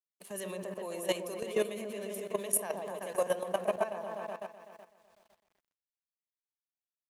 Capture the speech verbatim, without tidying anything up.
fazer muita coisa. E todo dia eu me arrependo de ter começado, porque agora não dá pra parar.